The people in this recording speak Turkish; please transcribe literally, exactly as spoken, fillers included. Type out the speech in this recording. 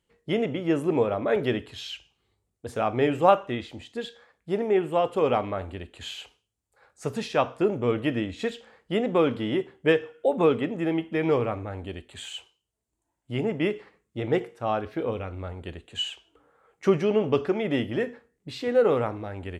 Yeni bir yazılım öğrenmen gerekir. Mesela mevzuat değişmiştir. Yeni mevzuatı öğrenmen gerekir. Satış yaptığın bölge değişir. Yeni bölgeyi ve o bölgenin dinamiklerini öğrenmen gerekir. Yeni bir yemek tarifi öğrenmen gerekir. Çocuğunun bakımı ile ilgili bir şeyler öğrenmen gerekir.